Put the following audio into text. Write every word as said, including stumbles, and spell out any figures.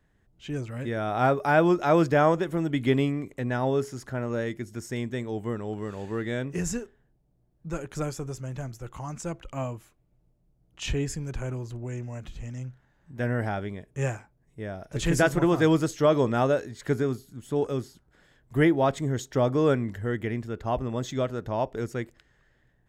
She is, right? Yeah, I I was I was down with it from the beginning, and now it's just kind of like it's the same thing over and over and over again. Is it? Because I've said this many times, the concept of chasing the title is way more entertaining than her having it. Yeah, yeah. Because that's what it was. Fun. It was a struggle. Now that because it was so it was great watching her struggle and her getting to the top, and then once she got to the top, it was like